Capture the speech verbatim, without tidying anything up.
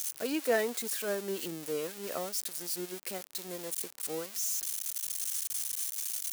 "Are you going to throw me in there?" he asked of the Zulu captain in a thick voice.